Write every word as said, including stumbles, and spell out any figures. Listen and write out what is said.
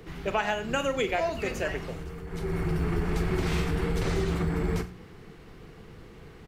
If I had another week, I could fix everything.